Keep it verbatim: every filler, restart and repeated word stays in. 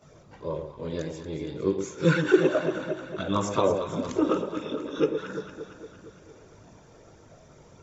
Oh, oh yeah, it's me again. Oops. I lost count.